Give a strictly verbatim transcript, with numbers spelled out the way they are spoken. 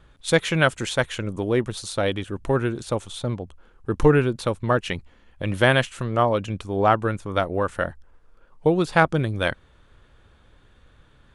Section after section of the labor societies reported itself assembled, reported itself marching, and vanished from knowledge into the labyrinth of that warfare. What was happening there?